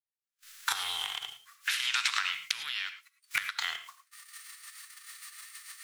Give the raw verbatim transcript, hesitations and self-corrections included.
こうフィードとかにどういうなんかこう